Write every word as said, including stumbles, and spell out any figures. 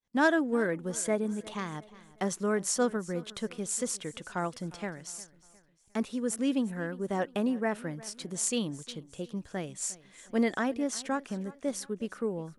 Not a word was said in the cab as Lord Silverbridge took his sister to Carlton Terrace, and he was leaving her without any reference to the scene which had taken place, when an idea struck him that this would be cruel.